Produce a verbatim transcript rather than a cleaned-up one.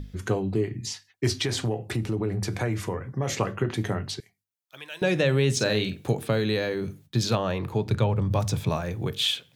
gold is. It's just what people are willing to pay for it, much like cryptocurrency. I mean, I know there is a portfolio design called the Golden Butterfly, which